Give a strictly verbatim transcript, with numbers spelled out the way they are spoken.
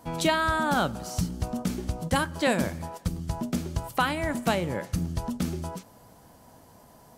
Jobs. Doctor. Firefighter.